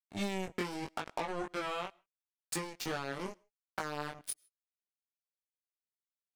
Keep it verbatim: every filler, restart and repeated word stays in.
you be an older D J and